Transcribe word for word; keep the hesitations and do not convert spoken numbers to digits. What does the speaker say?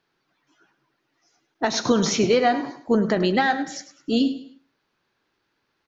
Es consideren contaminants i